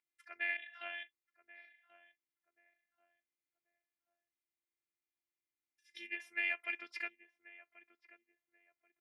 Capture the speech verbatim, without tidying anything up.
ですかね。はい。好きですね。やっぱりどっちかですね。やっぱりどっちかですね。やっぱり。